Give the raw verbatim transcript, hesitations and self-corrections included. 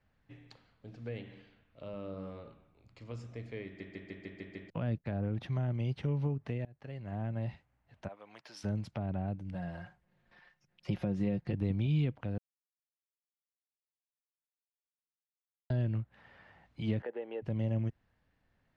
Muito bem. Ah, o que você tem feito? Ué, cara, ultimamente eu voltei a treinar, né? Eu tava muitos anos parado na... sem fazer academia, por causa do ano. E a academia também era muito.